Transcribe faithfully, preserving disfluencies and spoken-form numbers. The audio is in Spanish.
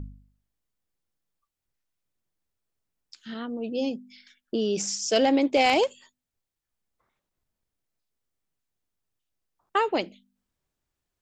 Ah, muy bien. ¿Y solamente a él? Ah, bueno.